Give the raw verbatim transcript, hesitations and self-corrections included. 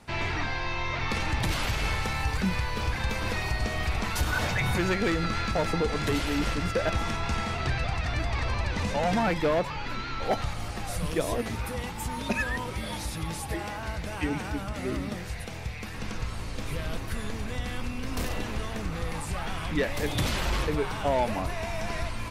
Physically impossible to beat these things there. Oh my god. Oh god. Yeah, if, if it, oh my.